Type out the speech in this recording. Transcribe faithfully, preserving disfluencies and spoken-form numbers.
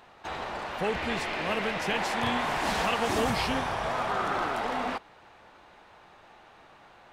Focused, a lot of intensity, a lot of emotion.